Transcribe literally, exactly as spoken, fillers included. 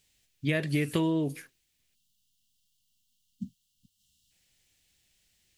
यार ये तो